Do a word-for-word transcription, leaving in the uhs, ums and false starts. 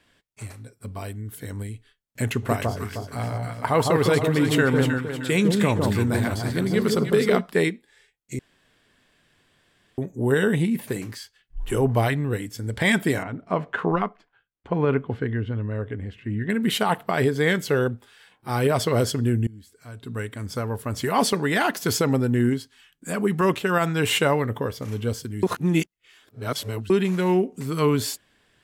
and the Biden Family Enterprises. Uh, House, House Oversight Committee Chairman James, James Combs is in the House. He's going to give us a big update where he thinks Joe Biden rates in the pantheon of corrupt political figures in American history. You're going to be shocked by his answer. Uh, he also has some new news uh, to break on several fronts. He also reacts to some of the news that we broke here on this show and, of course, on the Just the News, including those, those